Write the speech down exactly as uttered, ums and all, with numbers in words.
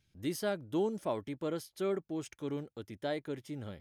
दिसाक दोन फावटीं परस चड पोस्ट करून अतिताय करची न्हय.